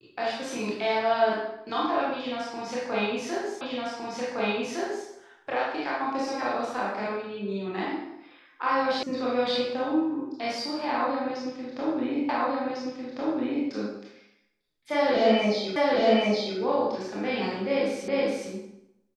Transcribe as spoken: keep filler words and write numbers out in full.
Acho que assim, ela não estava medindo as consequências medindo as consequências pra ficar com a pessoa que ela gostava, que era o menininho, né. Ah, eu achei eu achei tão, eh, surreal e ao mesmo tempo tão boni real e ao mesmo tempo tão bonito. Você já É, assistiu você já assistiu outros também, além desse desse?